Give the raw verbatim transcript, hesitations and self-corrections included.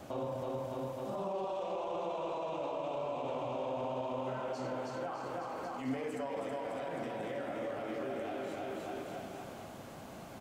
You may